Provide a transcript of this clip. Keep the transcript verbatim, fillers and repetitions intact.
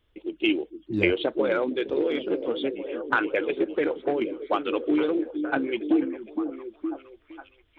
ejecutivo, yeah. ellos se apoderaron de todo eso. Entonces, ante el desespero, hoy, cuando no pudieron admitir